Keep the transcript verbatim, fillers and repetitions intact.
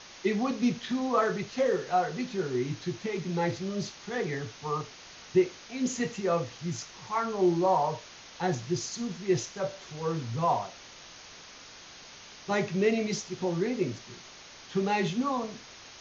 it would be too arbitrary, arbitrary to take Majnun's prayer for the intensity of his carnal love as the Sufi step towards God, like many mystical readings do. To Majnun,